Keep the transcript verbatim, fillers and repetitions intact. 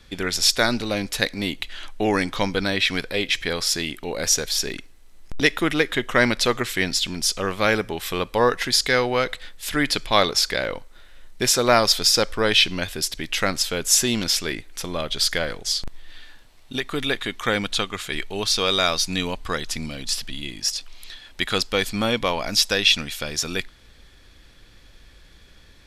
either as a standalone technique or in combination with H P L C or S F C. Liquid-liquid chromatography instruments are available for laboratory scale work through to pilot scale. This allows for separation methods to be transferred seamlessly to larger scales. Liquid-liquid chromatography also allows new operating modes to be used, because both mobile and stationary phase are liquid.